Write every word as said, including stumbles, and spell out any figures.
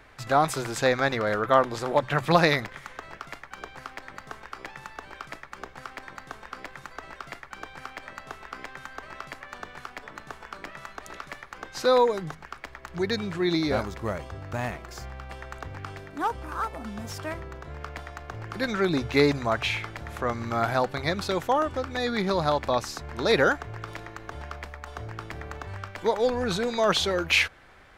The dance is the same anyway, regardless of what they're playing. So, uh, we didn't really... Uh, that was great. Thanks. No problem, mister. We didn't really gain much from uh, helping him so far, but maybe he'll help us later. We'll resume our search.